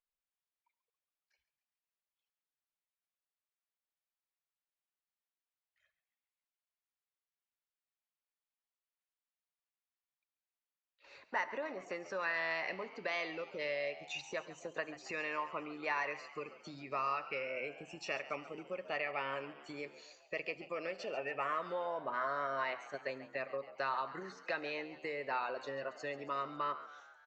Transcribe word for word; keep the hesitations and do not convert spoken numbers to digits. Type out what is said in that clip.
Beh, però nel senso è, è molto bello che, che ci sia questa tradizione, no, familiare, sportiva, che, che si cerca un po' di portare avanti, perché tipo noi ce l'avevamo, ma è stata interrotta bruscamente dalla generazione di mamma,